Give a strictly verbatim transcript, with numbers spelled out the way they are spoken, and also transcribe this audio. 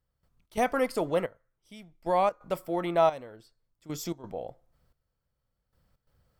Kaepernick's a winner. He brought the 49ers to a Super Bowl.